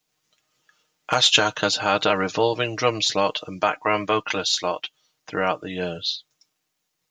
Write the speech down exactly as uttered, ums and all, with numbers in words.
Assjack has had a revolving drum slot and background vocalist slot throughout the years.